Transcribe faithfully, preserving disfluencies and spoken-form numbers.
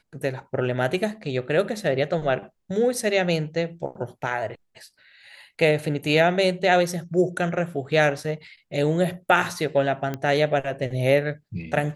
de las problemáticas que yo creo que se debería tomar muy seriamente por los padres, que definitivamente a veces buscan refugiarse en un espacio con la pantalla para tener Sí.